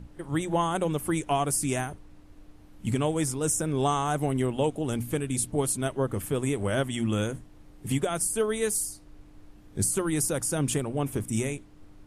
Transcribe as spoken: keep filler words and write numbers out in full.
Rewind on the free Odyssey app. You can always listen live on your local Infinity Sports Network affiliate wherever you live. If you got Sirius, it's Sirius X M channel one fifty-eight.